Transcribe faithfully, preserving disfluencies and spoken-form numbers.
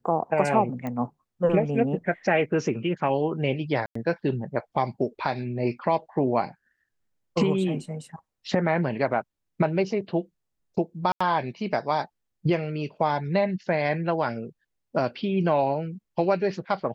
ก็ใช่ก็ชอบเหมือนกันเนาะเรื่องแล้วแล้วนี้ประทับใจคือสิ่งที่เขาเน้นอีกอย่างหนึงก็คือเหมือนกับความผูกพันในครอบครัวเออที่ใช่ใช่ใช่ใช่ไหมเหมือนกับแบบมันไม่ใช่ทุกทุกบ้านที่แบบว่ายังมีความแน่นแฟ้นระหว่างเอ่อพี่น้องเพราะว่าด้วยสภาพสัง